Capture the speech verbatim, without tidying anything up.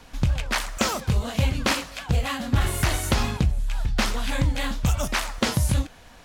Go ahead and get, get out of my system. You are hurt now.